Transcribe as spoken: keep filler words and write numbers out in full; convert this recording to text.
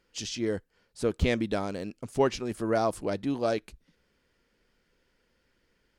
this year, so it can be done. And unfortunately for Ralph, who I do like,